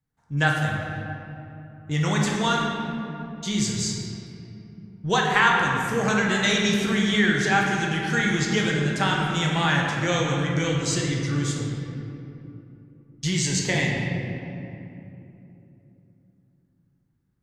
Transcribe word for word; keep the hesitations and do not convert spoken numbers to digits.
Nothing. The Anointed One? Jesus. What happened four hundred eighty-three years after the decree was given in the time of Nehemiah to go and rebuild the city of Jerusalem? Jesus came.